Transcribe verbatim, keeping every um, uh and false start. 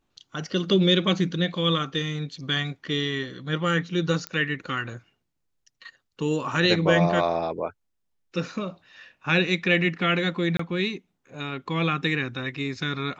आजकल तो मेरे पास इतने कॉल आते हैं इन बैंक के। मेरे पास एक्चुअली दस क्रेडिट कार्ड है। तो हर अरे एक बैंक का बाबा। तो हर एक क्रेडिट कार्ड का कोई ना कोई कॉल आते ही रहता है कि सर